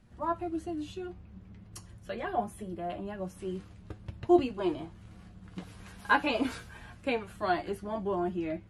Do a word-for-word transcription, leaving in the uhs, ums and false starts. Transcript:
Rock, paper, scissors, shoe. So y'all gonna see that, and y'all gonna see who be winning. I can't, can't even front. It's one boy on here.